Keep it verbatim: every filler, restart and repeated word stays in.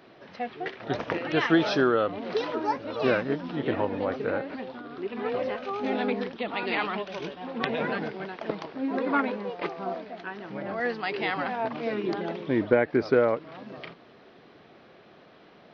Attachment? Just, just reach your, um, yeah, you, you can hold them like that. Here, let me get my camera. Where is my camera? Let me back this out.